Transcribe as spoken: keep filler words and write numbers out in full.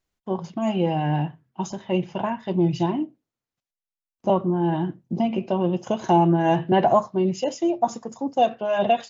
Volgens mij, uh, als er geen vragen meer zijn, dan uh, denk ik dat we weer teruggaan uh, naar de algemene sessie. Als ik het goed heb, uh, rechts